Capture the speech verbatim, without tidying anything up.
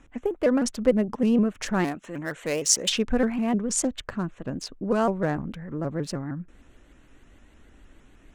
I think there must have been a gleam of triumph in her face as she put her hand with such confidence well round her lover's arm.